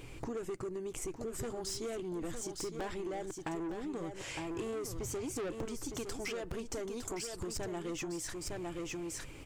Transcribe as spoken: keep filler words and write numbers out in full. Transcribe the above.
School of Economics et conférencier à l'université Bar-Ilan à Londres et spécialiste de la politique étrangère britannique en ce qui concerne la région Israël.